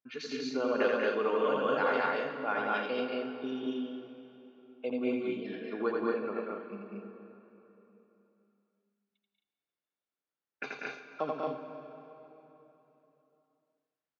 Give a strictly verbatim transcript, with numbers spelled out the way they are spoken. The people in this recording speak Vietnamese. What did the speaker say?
Sister mà đợt đợt vừa rồi mới mới lại lại á, bài bài em em đi em nguyên gì nhỉ? Tôi quên quên rồi rồi. Ừ, ừ. Không không